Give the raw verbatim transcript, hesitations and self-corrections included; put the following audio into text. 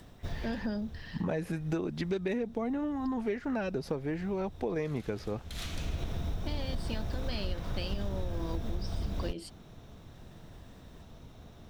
Uhum. Mas do, de Bebê Reborn eu não, eu não vejo nada, eu só vejo é, polêmica só. É, sim, eu também. Eu tenho alguns conhecidos